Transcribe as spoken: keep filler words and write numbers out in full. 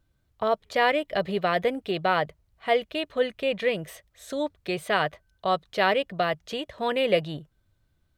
औपचारिक अभिवादन के बाद, हल्के फुल्के ड्रिंक्स, सूप के साथ, औपचारिक बातचीत होने लगी